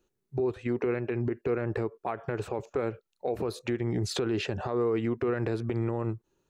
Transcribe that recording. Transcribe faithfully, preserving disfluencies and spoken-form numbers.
Both uTorrent and BitTorrent have partner software offers during installation. However, uTorrent has been known